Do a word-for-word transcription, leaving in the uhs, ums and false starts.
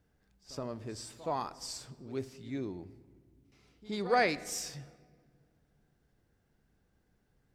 some of his thoughts with you. He writes,